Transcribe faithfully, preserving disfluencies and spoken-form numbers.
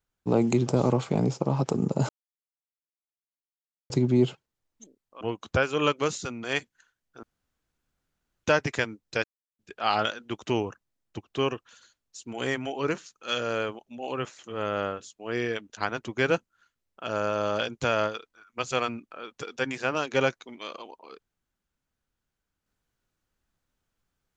والله الجيش ده قرف يعني صراحة كبير. كنت عايز اقول لك بس ان ايه، بتاعتي كانت على الدكتور. دكتور اسمه ايه مقرف، آه مقرف، آه اسمه ايه امتحاناته كده. آه انت مثلا ت- تاني سنة جالك